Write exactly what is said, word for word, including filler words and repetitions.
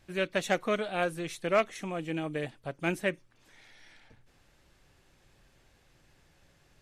زیاد تشکر از اشتراک شما جناب پتمن صاحب.